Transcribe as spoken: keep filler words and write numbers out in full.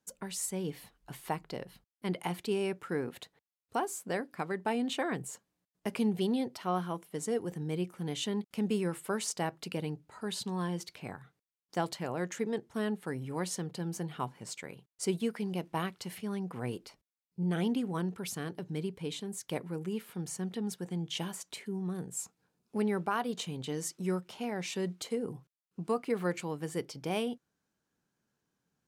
are safe, effective, and F D A approved. Plus, they're covered by insurance. A convenient telehealth visit with a MIDI clinician can be your first step to getting personalized care. They'll tailor a treatment plan for your symptoms and health history so you can get back to feeling great. ninety-one percent of MIDI patients get relief from symptoms within just two months. When your body changes, your care should too. Book your virtual visit today